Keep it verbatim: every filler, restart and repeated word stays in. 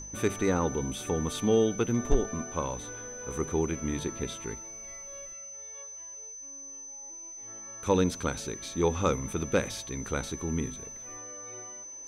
fifty albums form a small but important part of recorded music history. Collins Classics, your home for the best in classical music.